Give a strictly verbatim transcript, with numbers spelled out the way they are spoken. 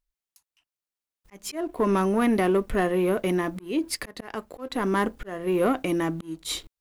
Achiel kuom ang'wen ndalo prariyo en abich kata a kuota mar prariyo en abich.